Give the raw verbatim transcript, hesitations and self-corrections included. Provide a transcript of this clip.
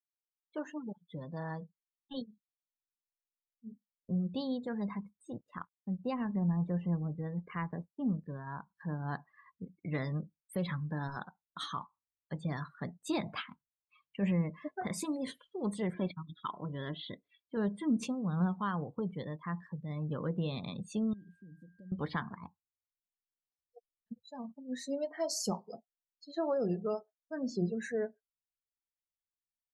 就是我觉得第嗯嗯，第一就是他的技巧，那第二个呢，就是我觉得他的性格和人非常的好，而且很健谈，就是他心理素质非常好，我觉得是。就是郑清文的话，我会觉得他可能有一点心理素质跟不上来。这样会不会是因为太小了？其实我有一个问题，就是